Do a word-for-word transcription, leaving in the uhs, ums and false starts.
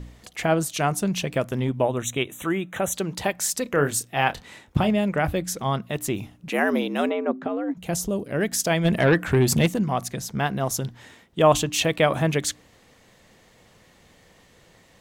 Travis Johnson, check out the new Baldur's Gate three custom text stickers at Pieman Graphics on Etsy. Jeremy, No Name No Color, Keslo, Eric Steinman, Eric Cruz, Nathan Motzkus, Matt Nelson. Y'all should check out Hendrix